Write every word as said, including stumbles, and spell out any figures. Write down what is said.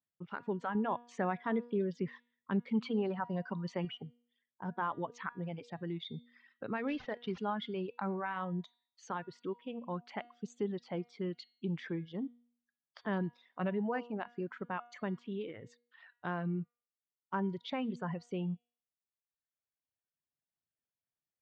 platforms, I'm not. So I kind of feel as if I'm continually having a conversation about what's happening in its evolution. But my research is largely around cyberstalking or tech-facilitated intrusion. Um, and I've been working in that field for about twenty years. Um, and the changes I have seen